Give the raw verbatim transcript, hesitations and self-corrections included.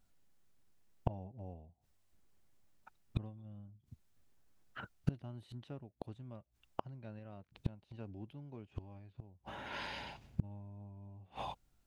어, 어. 그러면, 근데 나는 진짜로 거짓말 하는 게 아니라 그냥 진짜 모든 걸 좋아해서, 어,